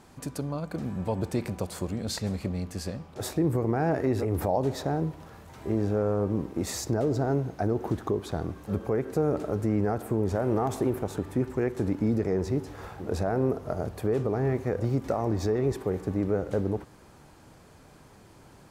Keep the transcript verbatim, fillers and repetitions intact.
te maken. Wat betekent dat voor u, een slimme gemeente zijn? Slim voor mij is eenvoudig zijn, is, uh, is snel zijn en ook goedkoop zijn. De projecten die in uitvoering zijn, naast de infrastructuurprojecten die iedereen ziet, zijn uh, twee belangrijke digitaliseringsprojecten die we hebben op.